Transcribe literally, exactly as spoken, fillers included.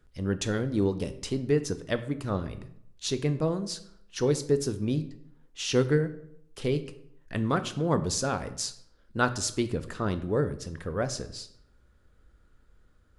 In return, you will get tidbits of every kind: chicken bones, choice bits of meat, sugar, cake, and much more besides, not to speak of kind words and caresses.